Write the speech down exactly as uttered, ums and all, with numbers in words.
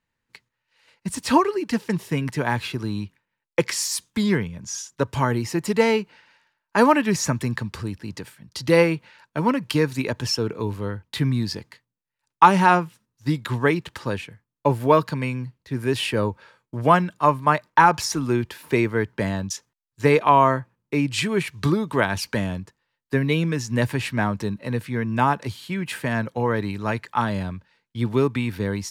It's a totally different thing to actually experience the party. So today, I want to do something completely different. Today, I want to give the episode over to music. I have the great pleasure of welcoming to this show one of my absolute favorite bands. They are a Jewish bluegrass band. Their name is Nefesh Mountain, and if you're not a huge fan already, like I am, you will be very